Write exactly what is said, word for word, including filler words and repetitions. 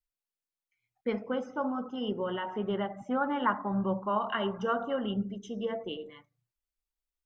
Per questo motivo la federazione la convocò ai Giochi olimpici di Atene.